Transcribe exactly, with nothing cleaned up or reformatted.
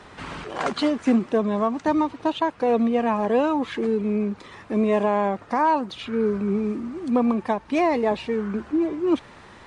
Ce simptome am avut? Am avut așa că îmi era rău și îmi era cald și mă mânca pielea și nu știu.